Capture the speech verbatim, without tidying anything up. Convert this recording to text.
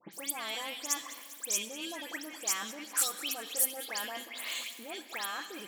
ഇപ്പൊ ഞായറാഴ്ച ചെന്നൈയിൽ നടക്കുന്ന ചാമ്പ്യൻസ് ട്രോഫി മത്സരങ്ങൾ കാണാൻ ഞാൻ കാത്തിരിക്കും.